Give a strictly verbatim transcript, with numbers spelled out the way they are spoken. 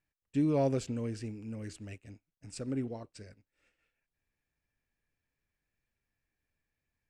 do all this noisy noise making, and somebody walks in.